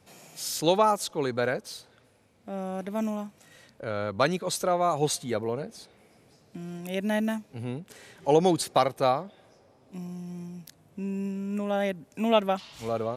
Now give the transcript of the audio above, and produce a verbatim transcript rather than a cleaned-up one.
Slovácko-Liberec. Uh, dva nula. Uh, Baník Ostrava hostí Jablonec. Mm, jedna jedna. Uh-huh. Olomouc Sparta. Mm, nula dva. nula dva.